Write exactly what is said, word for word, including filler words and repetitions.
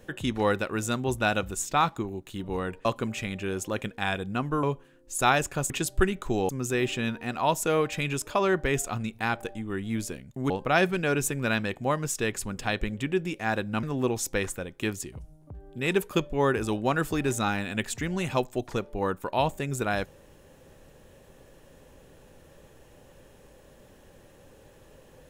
keyboard that resembles that of the stock Google keyboard. Welcome changes like an added number, size custom, which is pretty cool, customization, and also changes color based on the app that you were using. But I've been noticing that I make more mistakes when typing due to the added number and the little space that it gives you. Native Clipboard is a wonderfully designed and extremely helpful clipboard for all things that I have